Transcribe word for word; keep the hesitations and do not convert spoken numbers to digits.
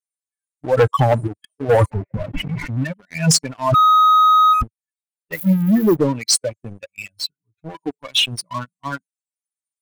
what are called rhetorical questions. You never ask an audience that you really don't expect them to answer. Rhetorical questions aren't, aren't